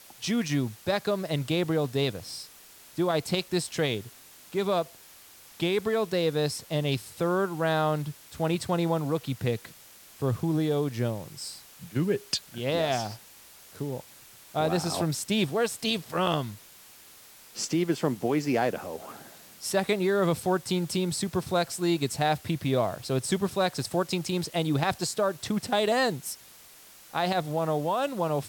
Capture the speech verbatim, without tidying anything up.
Juju, Beckham, and Gabriel Davis. Do I take this trade? Give up Gabriel Davis and a third-round twenty twenty-one rookie pick for Julio Jones. Do it. Yeah. Yes. Cool. Uh, wow. This is from Steve. Where's Steve from? Steve is from Boise, Idaho. Second year of a fourteen-team Superflex league. It's half P P R. So it's Superflex, it's fourteen teams, and you have to start two tight ends. I have one oh one, one oh